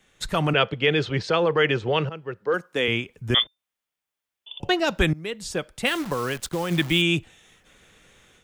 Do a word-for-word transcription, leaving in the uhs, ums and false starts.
It's coming up again as we celebrate his one hundredth birthday. The- coming up in mid-September, it's going to be